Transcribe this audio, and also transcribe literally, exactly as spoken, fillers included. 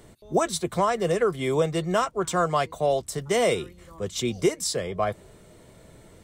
Woods declined an interview and did not return my call today, but she did say by